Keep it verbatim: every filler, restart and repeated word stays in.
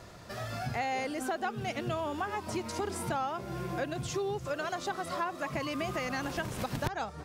اللي صدمني انه ما عطيت فرصه انه تشوف انه انا شخص حافظه كلماتها، يعني انا شخص بحضرها.